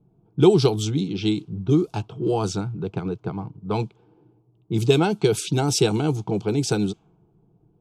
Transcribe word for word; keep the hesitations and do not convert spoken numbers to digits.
Là, aujourd'hui, j'ai deux à trois ans de carnet de commandes. Donc, évidemment que financièrement, vous comprenez que ça nous